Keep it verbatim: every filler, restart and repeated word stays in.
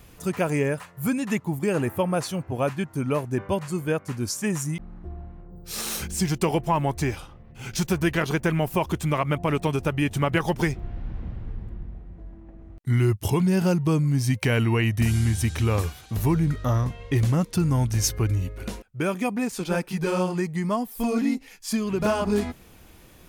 Votre carrière, venez découvrir les formations pour adultes lors des portes ouvertes de Saisie. Si je te reprends à mentir, je te dégagerai tellement fort que tu n'auras même pas le temps de t'habiller, tu m'as bien compris? Le premier album musical Wedding Music Love, volume un, est maintenant disponible. Burger blé, soja qui dort, légumes en folie, sur le barbecue.